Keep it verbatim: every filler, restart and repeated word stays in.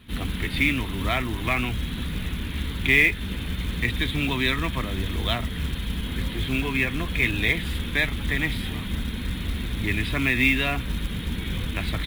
campesino, rural, urbano, que este es un gobierno para dialogar, este es un gobierno que les pertenece, y en esa medida las acciones